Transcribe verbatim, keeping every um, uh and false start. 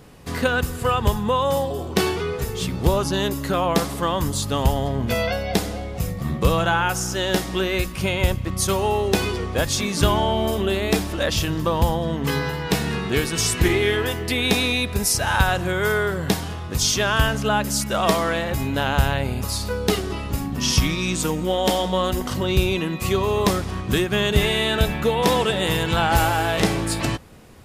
Cut from a mold, she wasn't carved from stone. But I simply can't be told that she's only flesh and bone. There's a spirit deep inside her that shines like a star at night. She's a woman clean and pure, living in a golden light.